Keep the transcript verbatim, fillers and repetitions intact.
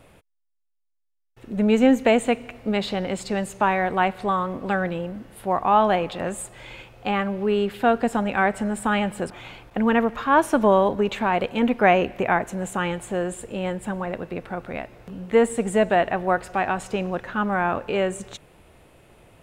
The museum's basic mission is to inspire lifelong learning for all ages, and we focus on the arts and the sciences. And whenever possible, we try to integrate the arts and the sciences in some way that would be appropriate. This exhibit of works by Austin Wood-Comereau is